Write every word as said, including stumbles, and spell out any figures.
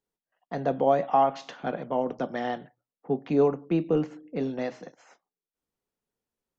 And the boy asked her about the man who cured people's illnesses.